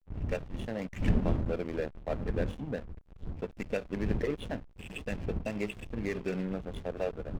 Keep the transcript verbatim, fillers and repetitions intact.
Dikkatlisin, en küçük farkları bile fark edersin de çok dikkatli biri değilsen işten çoktan geçmiştir, geri dönülmez hasarlardır.